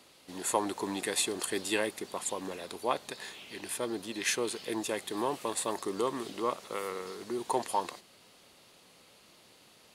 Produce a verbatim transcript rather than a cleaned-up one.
une forme de communication très directe et parfois maladroite, et une femme dit les choses indirectement, pensant que l'homme doit euh, le comprendre.